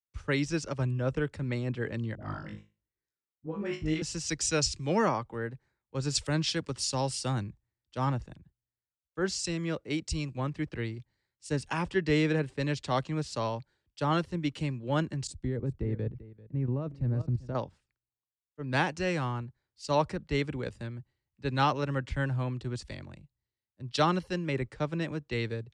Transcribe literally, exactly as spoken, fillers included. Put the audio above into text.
praises of another commander in your army. What made David's success more awkward was his friendship with Saul's son, Jonathan. First Samuel eighteen, one through three says, after David had finished talking with Saul, Jonathan became one in spirit with David, and he loved him as himself. From that day on, Saul kept David with him and did not let him return home to his family. And Jonathan made a covenant with David